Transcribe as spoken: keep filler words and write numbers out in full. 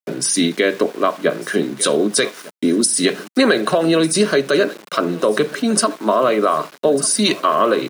人士嘅獨立人權組織表示啊，呢名抗議女子係第一頻道嘅編輯瑪麗娜·奧斯瓦尼。